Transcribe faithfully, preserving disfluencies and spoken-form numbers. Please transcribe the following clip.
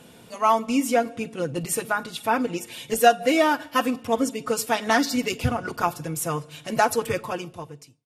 around these young people, the disadvantaged families, is that they are having problems because financially they cannot look after themselves. And that's what we're calling poverty.